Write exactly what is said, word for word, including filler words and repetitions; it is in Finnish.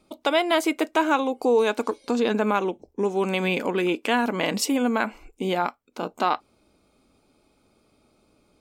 Mutta mennään sitten tähän lukuun, ja to- tosiaan tämän luvun nimi oli Käärmeen silmä, ja tota,